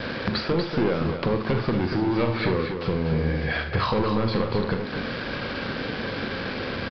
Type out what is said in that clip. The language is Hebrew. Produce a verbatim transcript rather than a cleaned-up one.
אובססיה, פודקאסט על ביזור גרפיות, בכל עונה של הפודקאסט.